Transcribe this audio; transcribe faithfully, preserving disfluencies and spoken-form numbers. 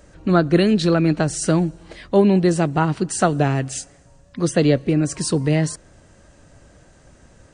numa grande lamentação ou num desabafo de saudades. Gostaria apenas que soubesse